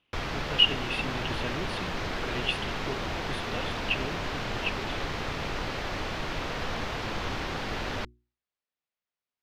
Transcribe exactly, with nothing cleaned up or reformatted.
В отношении семи резолюций количество входных государств членов увеличивается.